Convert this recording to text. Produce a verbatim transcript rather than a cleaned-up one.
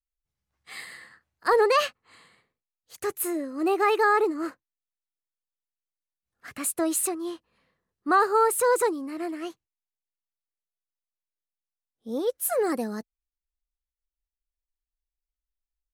あのね、一つお願いがあるの。私と一緒に魔法少女にならない？いつまでは